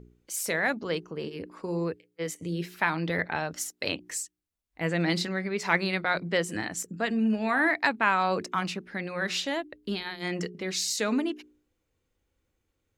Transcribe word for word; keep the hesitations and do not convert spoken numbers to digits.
Sara Blakely, who is the founder of Spanx. As I mentioned, we're going to be talking about business, but more about entrepreneurship. And there's so many